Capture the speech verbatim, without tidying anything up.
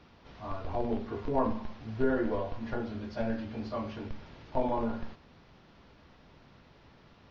Uh, the home will perform very well in terms of its energy consumption. Homeowner